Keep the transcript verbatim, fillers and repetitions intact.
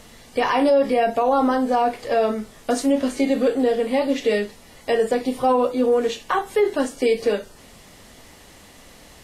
Der eine, der Bauermann sagt, ähm, was für eine Pastete wird denn darin hergestellt? Äh, da sagt die Frau ironisch, Apfelpastete.